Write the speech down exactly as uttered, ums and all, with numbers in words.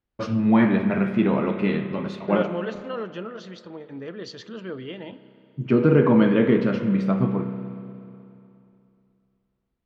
Los muebles, me refiero a lo que, donde se Los guarda. muebles no los yo no los he visto muy endebles, es que los veo bien, ¿eh? Yo te recomendaría que echas un vistazo porque